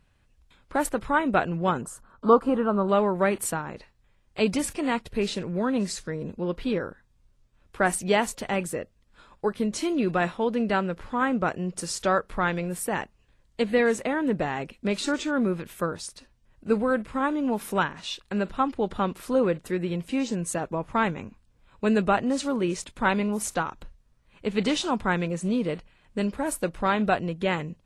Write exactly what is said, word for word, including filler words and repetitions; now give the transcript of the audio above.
Press the Prime button once, located on the lower right side. A Disconnect Patient warning screen will appear. Press Yes to exit, or continue by holding down the Prime button to start priming the set. If there is air in the bag, make sure to remove it first. The word priming will flash, and the pump will pump fluid through the infusion set while priming. When the button is released, priming will stop. If additional priming is needed, then press the Prime button again